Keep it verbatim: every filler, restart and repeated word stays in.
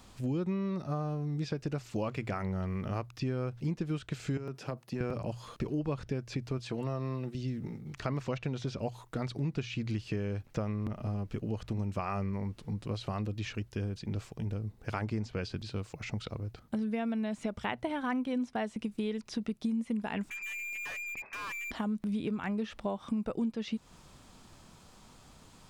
wurden. Ähm, wie seid ihr da vorgegangen? Habt ihr Interviews geführt? Habt ihr auch beobachtet Situationen? Wie kann man vorstellen, dass es auch ganz unterschiedliche dann äh, Beobachtungen waren und, und was waren da die Schritte jetzt in der, in der Herangehensweise dieser Forschungsarbeit? Also wir haben eine sehr breite Herangehensweise gewählt. Zu Beginn sind wir einfach, haben, wie eben angesprochen, bei Unterschieden